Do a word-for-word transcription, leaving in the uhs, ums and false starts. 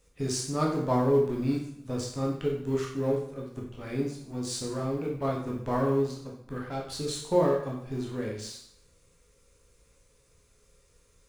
His snug burrow beneath the stunted bush-growth of the plains was surrounded by the burrows of perhaps a score of his race.